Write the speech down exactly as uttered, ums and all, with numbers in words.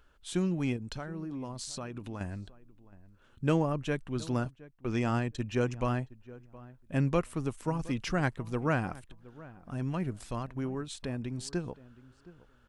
Soon we entirely lost sight of land. No object was left for the eye to judge by, and but for the frothy track of the raft, I might have thought we were standing still.